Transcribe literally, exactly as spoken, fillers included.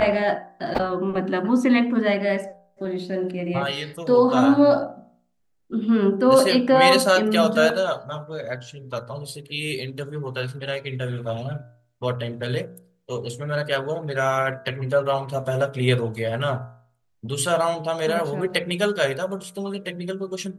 जाएगा, अ, मतलब वो सिलेक्ट हो जाएगा इस पोजीशन के लिए। हाँ ये तो तो होता है। हम, हम्म तो जैसे एक मेरे अ, साथ क्या इम, होता जो, है था, मैं आपको एक्चुअली बताता हूँ। जैसे कि इंटरव्यू होता है, जैसे मेरा एक इंटरव्यू था ना बहुत टाइम पहले। तो उसमें मेरा क्या हुआ, मेरा टेक्निकल राउंड था पहला, क्लियर हो गया है ना। दूसरा राउंड था मेरा, वो अच्छा। भी टेक्निकल का ही था, बट उसमें मुझे टेक्निकल का क्वेश्चन